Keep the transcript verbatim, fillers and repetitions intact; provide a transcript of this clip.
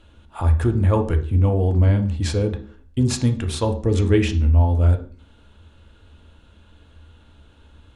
I couldn't help it, you know, old man, he said. Instinct of self-preservation and all that.